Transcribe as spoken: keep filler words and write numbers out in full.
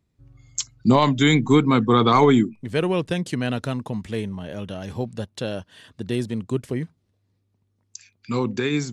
No, I'm doing good, my brother. How are you? Very well, thank you, man. I can't complain, my elder. I hope that uh, the day has been good for you. No, day's